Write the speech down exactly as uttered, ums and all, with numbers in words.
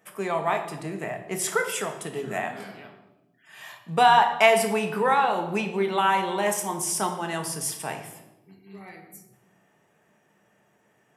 perfectly all right to do that. It's scriptural to do that. But as we grow, we rely less on someone else's faith.